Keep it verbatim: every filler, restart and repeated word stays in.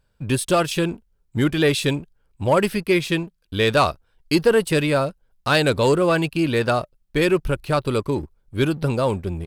Distortion, mutilation, modification లేదా ఇతర చర్య ఆయన గౌరవానికి లేదా పేరు ప్రఖ్యాతులకు విరుద్ధంగా ఉంటుంది.